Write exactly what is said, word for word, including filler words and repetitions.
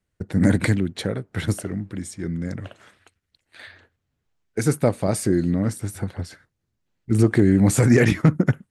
Tener que luchar, pero ser un prisionero. Esa está fácil, ¿no? Esta está fácil. Es lo que vivimos a diario.